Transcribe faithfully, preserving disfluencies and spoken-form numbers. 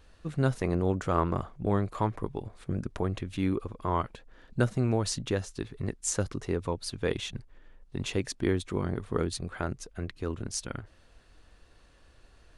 Of nothing in all drama more incomparable from the point of view of art, nothing more suggestive in its subtlety of observation, than Shakespeare's drawing of Rosencrantz and Guildenstern.